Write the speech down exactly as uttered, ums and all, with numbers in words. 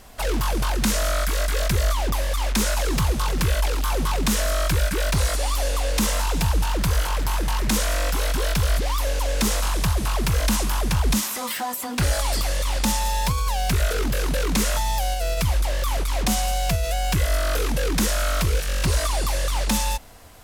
So far so good.